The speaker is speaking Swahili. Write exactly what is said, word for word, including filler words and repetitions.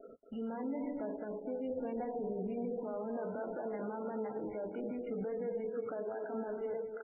Jumanne tutasafiri kwenda kijijini kuwaona baba na mama na itabidi tubebe vitu kadhaa kama vile